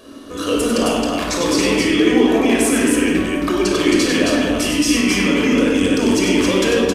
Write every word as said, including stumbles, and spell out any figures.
合增长创新与雷沃工业四点零，工程与质量及信誉能力的年度经营方针。